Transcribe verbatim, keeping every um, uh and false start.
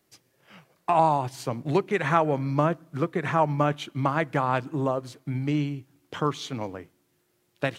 Awesome. Look at how a much, look at how much my God loves me personally, that